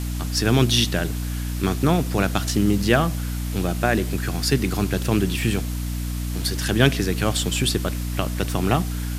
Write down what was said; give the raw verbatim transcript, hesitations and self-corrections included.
C'est vraiment digital. Maintenant, pour la partie média, on ne va pas aller concurrencer des grandes plateformes de diffusion. On sait très bien que les acquéreurs sont sur ces plateformes-là,